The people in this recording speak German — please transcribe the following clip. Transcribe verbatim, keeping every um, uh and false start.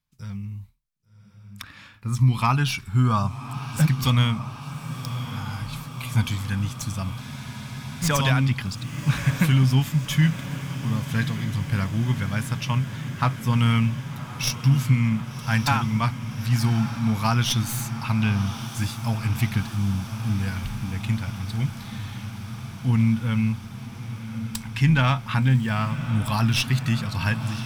ähm, das ist moralisch höher. Es gibt so eine, ich krieg's natürlich wieder nicht zusammen. Ist ja auch so der Antichrist. Philosophentyp oder vielleicht auch irgendein so Pädagoge, wer weiß das schon, hat so eine Stufeneinteilung ah. gemacht, wie so moralisches Handeln sich auch entwickelt in, in, der, in der Kindheit und so. Und ähm, Kinder handeln ja moralisch richtig, also halten sich